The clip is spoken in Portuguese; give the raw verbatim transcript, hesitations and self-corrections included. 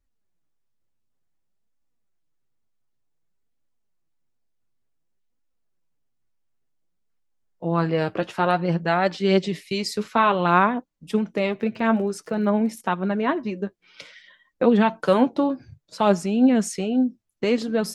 Olha, para te falar a verdade, é difícil falar de um tempo em que a música não estava na minha vida. Eu já canto sozinha, assim, desde os meus